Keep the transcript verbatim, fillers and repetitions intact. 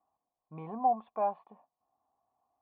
mellemrumsbørste